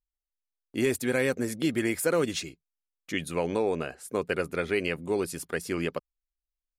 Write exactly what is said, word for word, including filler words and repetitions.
Есть вероятность гибели их сородичей. Чуть взволнованно, с нотой раздражения в голосе спросил я.